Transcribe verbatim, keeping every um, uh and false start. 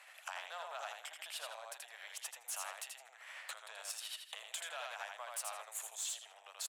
Einer oder ein Glücklicher heute die richtigen Zahlen tippen, könnte er sich entweder eine Einmalzahlung von siebenhundert